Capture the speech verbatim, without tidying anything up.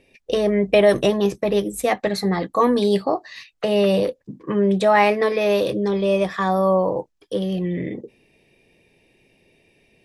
Em, pero en mi experiencia personal con mi hijo, eh, mm, yo a él no le, no le he dejado em,